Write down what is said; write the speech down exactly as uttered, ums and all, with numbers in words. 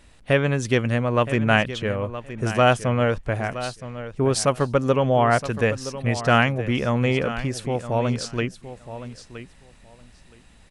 Heaven has given him a lovely night, Joe, his last on earth perhaps. He will suffer but little more after this, and his dying will be only a peaceful falling asleep.